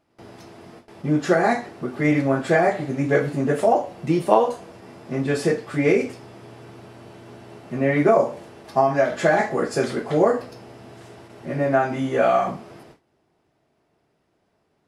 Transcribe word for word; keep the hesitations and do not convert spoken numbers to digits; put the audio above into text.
New track. We're creating one track. You can leave everything default, default, and just hit create. And there you go. On that track where it says record, and then on the uh,